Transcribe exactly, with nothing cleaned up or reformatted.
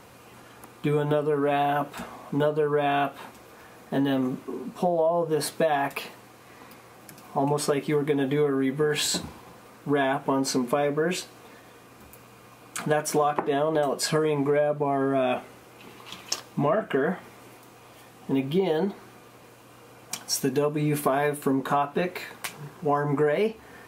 do another wrap, another wrap, and then pull all this back, almost like you were going to do a reverse wrap on some fibers. That's locked down. Now let's hurry and grab our uh, marker. And again, it's the W five from Copic, warm gray.